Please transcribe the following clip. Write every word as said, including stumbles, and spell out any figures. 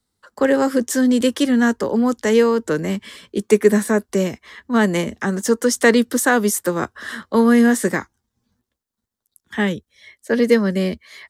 これは普通にできるなと思ったよとね、言ってくださって、まあね、あの、ちょっとしたリップサービスとは思いますが。はい。それでもね、